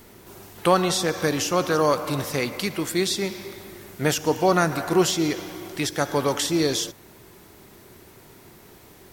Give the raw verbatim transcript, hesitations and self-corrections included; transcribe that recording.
τόνισε περισσότερο την θεϊκή του φύση με σκοπό να αντικρούσει τις κακοδοξίες